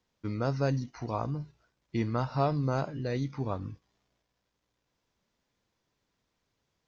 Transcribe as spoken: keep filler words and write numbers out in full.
de Mavalipuram et Mahamalaipuram.